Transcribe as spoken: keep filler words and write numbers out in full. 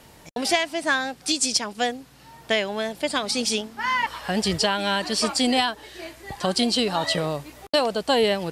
我们现在非常积极抢分，对我们非常有信心。很紧张啊，就是尽量投进去好球。对我的队员，我